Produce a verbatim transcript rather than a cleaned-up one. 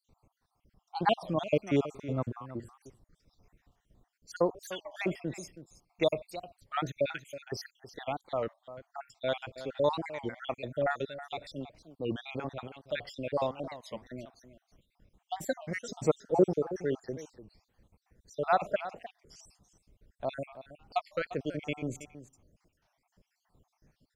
And that's my atheism of values. So, so patients get antibiotics or antibiotics at all, or you have a viral infection, maybe you don't have an infection at all, or something else. And some patients are over-treated. So that affects, uh, that effectively means